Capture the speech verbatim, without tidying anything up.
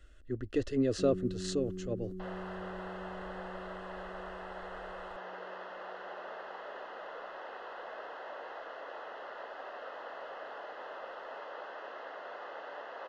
You'll be getting yourself into sore trouble.